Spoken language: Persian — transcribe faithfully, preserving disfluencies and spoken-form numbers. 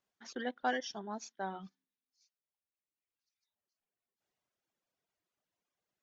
مسئول کار شماستا.